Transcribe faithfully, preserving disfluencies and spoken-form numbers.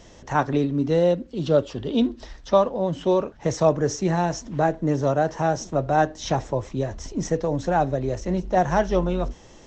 تقلیل میده ایجاد شده. این چهار عنصر حسابرسی هست، بعد نظارت هست و بعد شفافیت. این سه تا عنصر اولیه است. یعنی در هر جامعه وقت